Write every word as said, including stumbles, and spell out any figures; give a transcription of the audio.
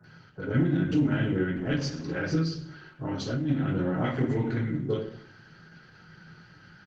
Women and two men wearing hats and glasses are standing under a aqua volcano.